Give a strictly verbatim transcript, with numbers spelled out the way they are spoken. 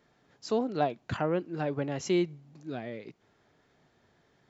so like current like when I say like